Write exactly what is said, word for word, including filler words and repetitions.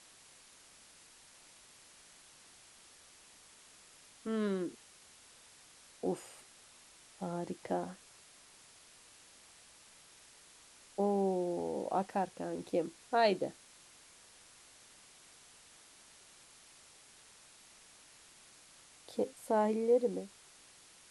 Hmm. Uf, harika. Oo, akar kankim. Haydi. Ke- sahilleri mi?